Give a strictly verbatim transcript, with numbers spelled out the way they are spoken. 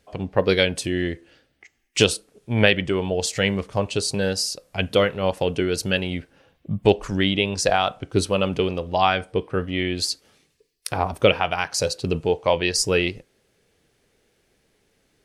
I'm probably going to just maybe do a more stream of consciousness. I don't know if I'll do as many book readings out, because when I'm doing the live book reviews, uh, I've got to have access to the book, obviously.